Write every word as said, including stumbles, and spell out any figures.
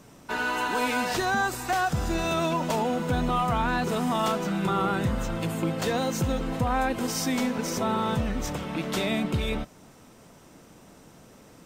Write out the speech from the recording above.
We just have to open our eyes, our hearts and minds. If we just look right, we'll see the signs. We can't keep